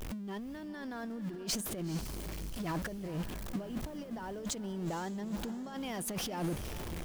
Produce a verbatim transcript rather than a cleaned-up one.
ನನ್ನನ್ನು ನಾನು ದ್ವೇಷಿಸ್ತೇನೆ. ಯಾಕಂದರೆ ವೈಫಲ್ಯದ ಆಲೋಚನೆಯಿಂದ ನಂಗೆ ತುಂಬಾ ಅಸಹ್ಯ ಆಗುತ್ತೆ.